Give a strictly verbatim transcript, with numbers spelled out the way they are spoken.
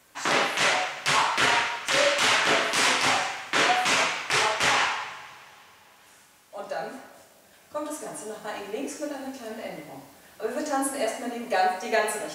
Und dann kommt das Ganze nochmal in links mit einer kleinen Änderung. Aber wir tanzen erstmal die ganze Richtung.